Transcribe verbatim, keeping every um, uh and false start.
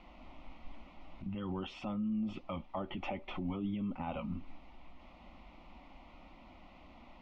There were sons of architect William Adam.